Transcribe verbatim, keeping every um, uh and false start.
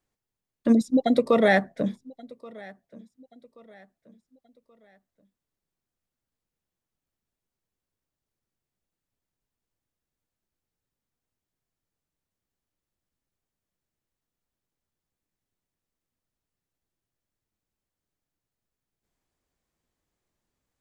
Non mi sembra tanto corretto. Non mi sembra tanto corretto. Non mi sembra tanto corretto. Non mi sembra tanto corretto.